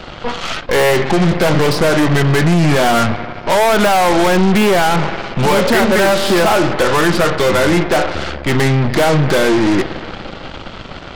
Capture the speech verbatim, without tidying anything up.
Eh, ¿Cómo estás, Rosario? Bienvenida. Hola, buen día. Muchas gracias. Salta con esa tonadita que me encanta de